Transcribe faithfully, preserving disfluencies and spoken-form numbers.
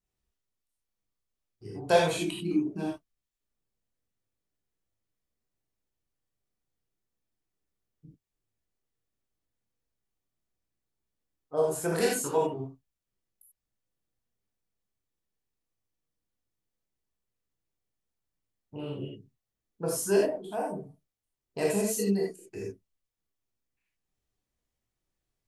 تعمل شيء كتير. اه بس كان غلس برضه. مم. بس مش عارف، يعني تحس ان